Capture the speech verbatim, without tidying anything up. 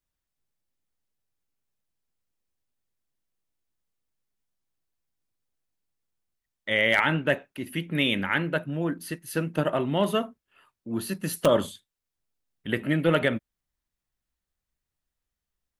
آه عندك في اتنين، عندك مول سيتي سنتر الماظة وسيتي ستارز. الاتنين دول جنب.